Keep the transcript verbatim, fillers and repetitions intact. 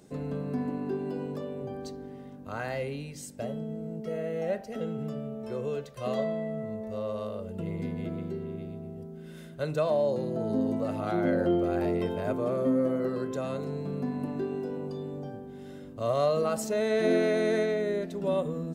I spend it in good company, and all the harm I've ever done, alas, it was